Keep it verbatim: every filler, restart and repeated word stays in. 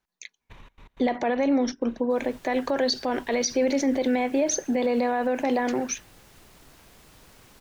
La part del múscul puborectal correspon a les fibres intermèdies de l'elevador de l'anus.